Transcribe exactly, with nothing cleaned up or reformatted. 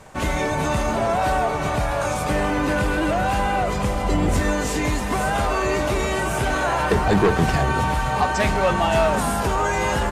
I grew up in Canada. I'll take her on my own.